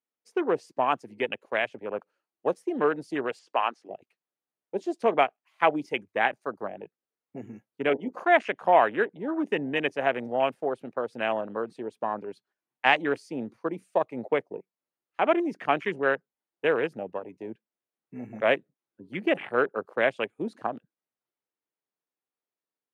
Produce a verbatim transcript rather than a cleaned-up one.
what's the response if you get in a crash up here? Like, what's the emergency response like? Let's just talk about how we take that for granted. Mm-hmm. You know, you crash a car, you're you're within minutes of having law enforcement personnel and emergency responders at your scene pretty fucking quickly. How about in these countries where there is nobody, dude? Mm-hmm. Right? You get hurt or crash, like, who's coming?